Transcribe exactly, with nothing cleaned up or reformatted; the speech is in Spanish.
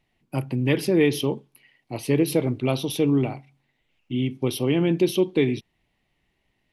atenderse de eso, hacer ese reemplazo celular y pues obviamente eso te